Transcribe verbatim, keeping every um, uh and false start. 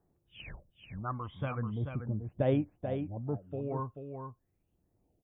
Number seven, Michigan State. State. Number four, four